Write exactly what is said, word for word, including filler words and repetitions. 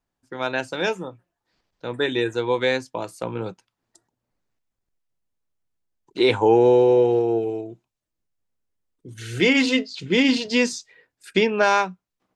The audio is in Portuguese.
Firmar nessa mesmo? Então, beleza, eu vou ver a resposta, só um minuto. Errou! Vigidis Fina